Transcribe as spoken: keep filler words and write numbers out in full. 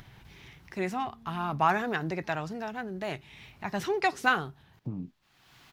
그래서 아 말을 하면 안 되겠다라고 생각을 하는데 약간 성격상 음.